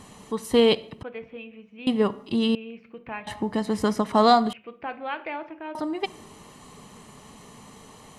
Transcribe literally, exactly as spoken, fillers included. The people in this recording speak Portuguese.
você poder ser invisível e escutar, tipo, o que as pessoas estão falando, tipo, tá do lado dela, só que elas não me veem.